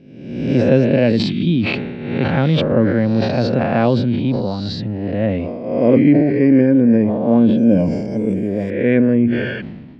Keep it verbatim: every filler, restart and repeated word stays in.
At its peak, the county's program would have a thousand people on a single day. Uh, people came in and they wanted to know. And they